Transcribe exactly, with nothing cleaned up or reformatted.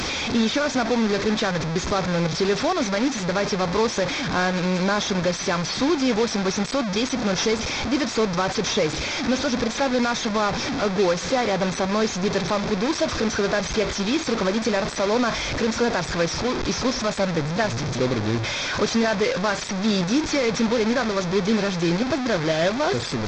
И еще раз напомню, для крымчан это бесплатный номер телефона. Звоните, задавайте вопросы э, нашим гостям в студии восемь восемьсот десять ноль шесть девятьсот двадцать шесть. Ну что же, представлю нашего гостя. Рядом со мной сидит Ирфан Кудусов, крымско-татарский активист, руководитель арт-салона крымско-татарского искусства «Сандык». Здравствуйте. Добрый день. Очень рады вас видеть. Тем более, недавно у вас был день рождения. Поздравляю вас. Спасибо.